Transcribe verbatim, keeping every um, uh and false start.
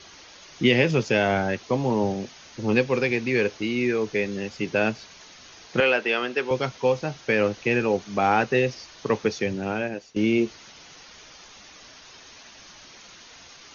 Y es eso, o sea, es como es un deporte que es divertido, que necesitas relativamente pocas cosas, pero es que los bates profesionales así